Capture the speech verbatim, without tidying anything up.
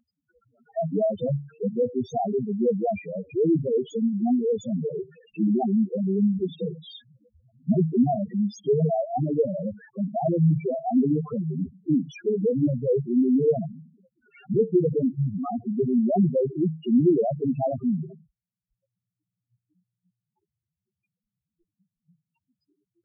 Abbiate, e dopo sale di due abbiate, e riverso in grande assembly, in one of the United States. Most Americans still are unaware that violent care under Ukraine each will bring a vote in the U N. This would have been tantamount to giving one vote each to New York and California.